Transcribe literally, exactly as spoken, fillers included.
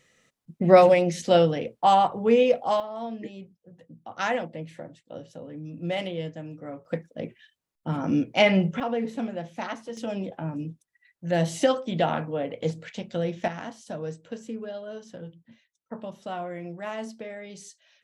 growing slowly. Uh, we all need, I don't think shrimps grow slowly. Many of them grow quickly. Um, and probably some of the fastest one, um, the silky dogwood is particularly fast. So is pussy willow, so purple flowering raspberries,